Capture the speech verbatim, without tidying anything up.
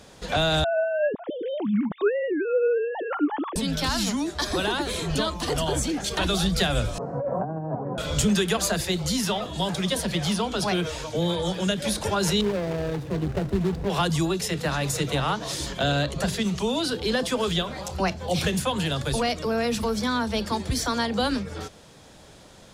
Euh... Une cave. Joue, voilà. Dans, non, pas, non, dans une cave. pas dans une cave. June the Girl, ça fait dix ans. Moi, en tous les cas, ça fait dix ans parce ouais. que on, on a pu se croiser euh, sur des plateaux d'autres radio, et cetera, et cetera. Euh, t'as fait une pause et là, tu reviens. Ouais. En pleine forme, j'ai l'impression. Ouais, ouais, ouais. Je reviens avec en plus un album.